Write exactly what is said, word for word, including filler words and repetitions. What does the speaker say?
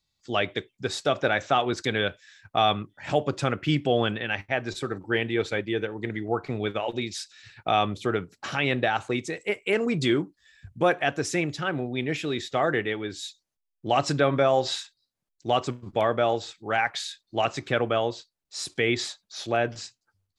like the, the stuff that I thought was going to um, help a ton of people. And, and I had this sort of grandiose idea that we're going to be working with all these um, sort of high-end athletes. And, and we do. But at the same time, when we initially started, it was lots of dumbbells, lots of barbells, racks, lots of kettlebells, space, sleds,